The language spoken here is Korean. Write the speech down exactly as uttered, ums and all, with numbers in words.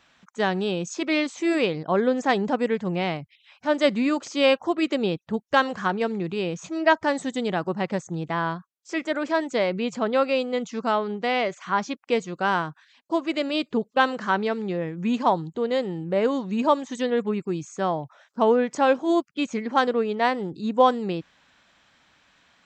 국장이 십일 수요일 언론사 인터뷰를 통해 현재 뉴욕시의 코비드 및 독감 감염률이 심각한 수준이라고 밝혔습니다. 실제로 현재 미 전역에 있는 주 가운데 사십 개 주가 코비드 및 독감 감염률 위험 또는 매우 위험 수준을 보이고 있어 겨울철 호흡기 질환으로 인한 입원 및